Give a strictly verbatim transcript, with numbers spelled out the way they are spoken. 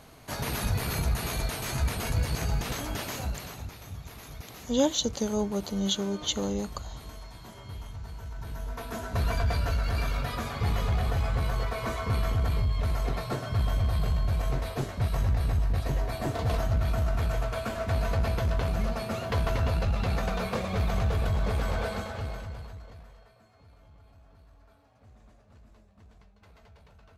Жаль, что ты робот, а не живой человек.